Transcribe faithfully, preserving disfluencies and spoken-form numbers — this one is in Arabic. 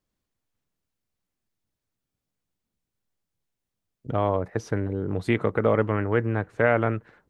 اه، تحس ان الموسيقى كده قريبة من ودنك فعلا،